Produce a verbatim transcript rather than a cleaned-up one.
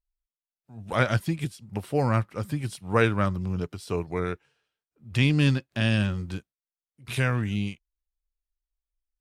I, I think it's before or after. I think it's right around the moon episode where Damon and Carrie